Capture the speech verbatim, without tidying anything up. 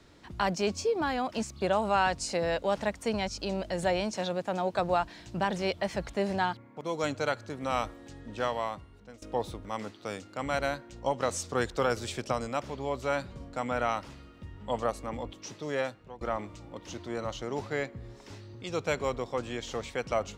A dzieci mają inspirować, uatrakcyjniać im zajęcia, żeby ta nauka była bardziej efektywna. Podłoga interaktywna działa w ten sposób. Mamy tutaj kamerę, obraz z projektora jest wyświetlany na podłodze, kamera obraz nam odczytuje, program odczytuje nasze ruchy i do tego dochodzi jeszcze oświetlacz